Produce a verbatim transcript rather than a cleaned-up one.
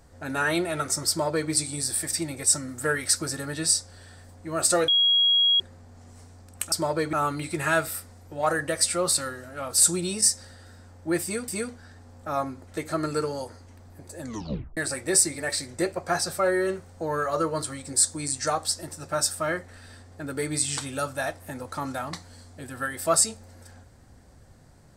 a nine, and on some small babies you can use a fifteen and get some very exquisite images. You want to start with a small baby. Um, you can have water dextrose or uh, sweeties with you. With you. Um, they come in little containers like this, so you can actually dip a pacifier in, or other ones where you can squeeze drops into the pacifier, and the babies usually love that and they'll calm down if they're very fussy.